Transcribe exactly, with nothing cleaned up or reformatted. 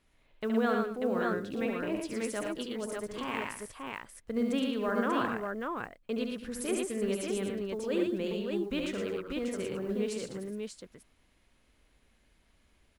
and well-informed, you may fancy yourself equal to the task, but indeed you are not. You are not. And if you persist in the attempt, believe me, you will bitterly repent it when the mischief is